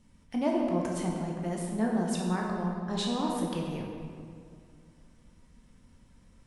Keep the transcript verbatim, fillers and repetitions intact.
Another bold attempt like this, no less remarkable, I shall also give you.